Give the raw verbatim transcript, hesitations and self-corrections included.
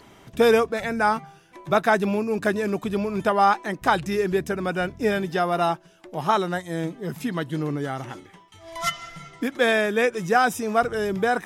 toyrewɓe enda bakaji muɗum kañum e nokkuji muɗum tawa en kalti e mbiyeteɗo madan Irene Diawara o haalanan en fi majjuno no yara hande ɓiɓɓe leyɗe jaasi warɓe mberka